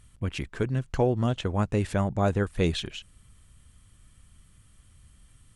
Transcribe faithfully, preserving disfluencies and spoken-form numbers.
but you couldn't have told much of what they felt by their faces.